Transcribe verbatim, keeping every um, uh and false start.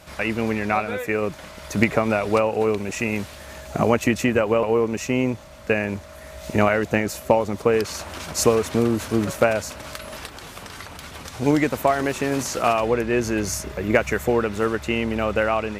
Even when you're not in the field, to become that well-oiled machine. Uh, once you achieve that well-oiled machine, then you know everything falls in place. Slow, smooth, smooth, fast. When we get the fire missions, uh, what it is is you got your forward observer team. You know they're out in the